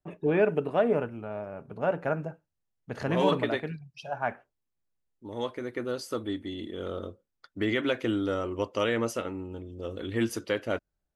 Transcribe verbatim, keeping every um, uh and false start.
السوفت وير بتغير ال... بتغير الكلام ده، بتخليه ما هو نورمال كده اكنه مفيش اي حاجه. ما هو كده كده لسه بي بي آه، بيجيب لك ال- البطارية مثلا ال- الهيلث بتاعتها